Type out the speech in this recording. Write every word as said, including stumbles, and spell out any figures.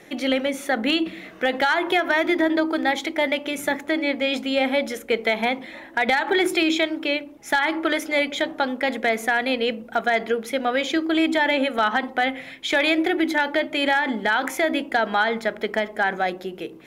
जिले में सभी प्रकार के अवैध धंधों को नष्ट करने के सख्त निर्देश दिए हैं, जिसके तहत अडार पुलिस स्टेशन के सहायक पुलिस निरीक्षक पंकज बैसाने ने अवैध रूप से मवेशियों को ले जा रहे वाहन पर षड्यंत्र बिछाकर तेरह लाख से अधिक का माल जब्त कर कार्रवाई की गई।